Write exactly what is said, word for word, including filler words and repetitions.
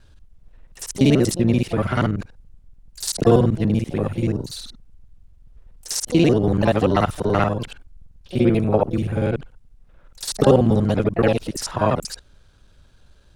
Steel is beneath your hand, stone beneath your heels. Steel will never laugh aloud, hearing what we heard. Stone will never break its heart,